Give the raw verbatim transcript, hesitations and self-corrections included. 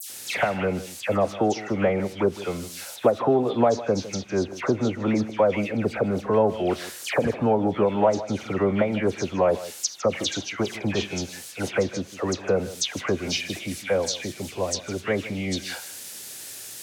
Cameron, and our thoughts remain with them. Like all life sentences, prisoners released by the Independent Parole Board, Kenneth Noy will be on licence for the remainder of his life, subject to strict conditions, and faces a return to prison should he fail to comply. So the breaking news